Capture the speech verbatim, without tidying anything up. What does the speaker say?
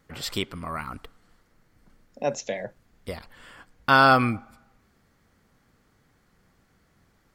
just keep him around. That's fair. Yeah. Um,